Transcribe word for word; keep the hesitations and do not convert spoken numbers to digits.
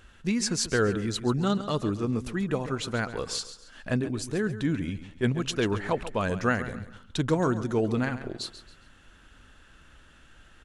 These Hesperides were none other than the three daughters of Atlas, and it was their duty, in which they were helped by a dragon, to guard the golden apples.